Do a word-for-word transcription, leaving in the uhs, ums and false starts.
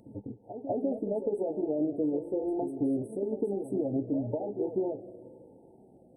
I guess you're not possessing anything or saying much clean, so you can see anything, but if you're